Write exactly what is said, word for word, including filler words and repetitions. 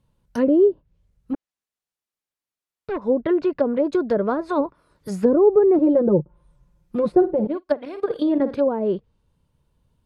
अड़े, त होटल जे कमरे जो दरवाज़ो ज़रो बि न हिलंदो। मूंसां पहिरियों कॾहिं बि ईअं न थियो आहे।